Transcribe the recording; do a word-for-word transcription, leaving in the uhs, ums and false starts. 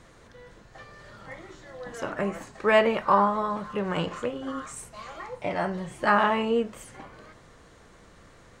So I spread it all through my face and on the sides.